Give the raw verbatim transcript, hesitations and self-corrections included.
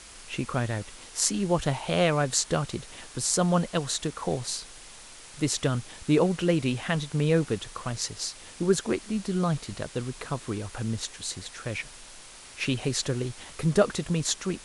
she cried out. "See what a hare I've started for someone else to course." This done, the old lady handed me over to Chrysis, who was greatly delighted at the recovery of her mistress's treasure. She hastily conducted me straight